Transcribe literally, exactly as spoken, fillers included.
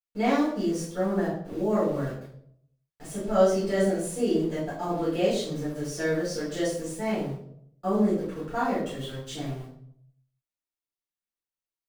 Now he is thrown up war work. I suppose he doesn't see that the obligations of the service are just the same, only the proprietors are chained.